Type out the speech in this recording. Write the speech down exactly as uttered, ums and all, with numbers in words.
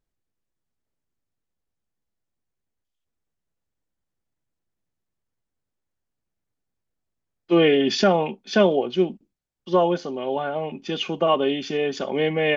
对，像像我就不知道为什么，我好像接触到的一些小妹妹